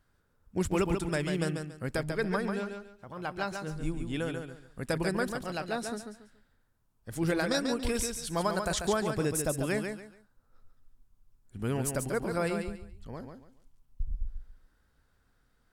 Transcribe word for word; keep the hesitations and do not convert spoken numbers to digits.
Moi, je suis pas là pour toute ma vie, man. Un tabouret de même, là, ça prend de la place, là. Il est où? Il est là, là. Un tabouret de même, ça prend de la place, hein. Il faut que je l'amène, moi, Chris. Si je m'en vais en Natashquan, il n'y a pas de petit tabouret. J'ai besoin de mon petit tabouret pour travailler. Ouais.